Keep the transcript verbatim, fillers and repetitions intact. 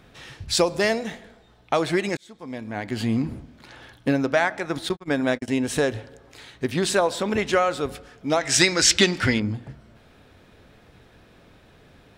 So then I was reading a Superman magazine, and in the back of the Superman magazine it said, if you sell so many jars of Noxzema skin cream,